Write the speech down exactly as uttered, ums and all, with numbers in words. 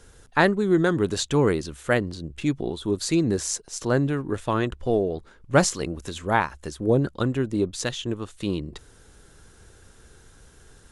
And we remember the stories of friends and pupils who have seen this slender, refined Pole wrestling with his wrath as one under the obsession of a fiend.